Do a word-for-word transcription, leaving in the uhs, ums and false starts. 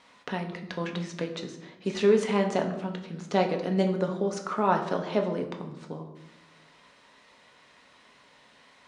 Pain contorted his features. He threw his hands out in front of him, staggered, and then with a hoarse cry fell heavily upon the floor.